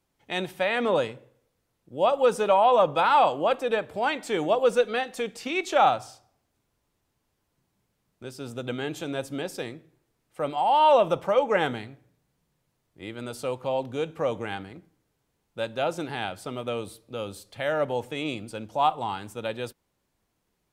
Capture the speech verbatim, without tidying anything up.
And family, what was it all about? What did it point to? What was it meant to teach us? This is the dimension that's missing from all of the programming, even the so-called good programming, that doesn't have some of those, those terrible themes and plot lines that I just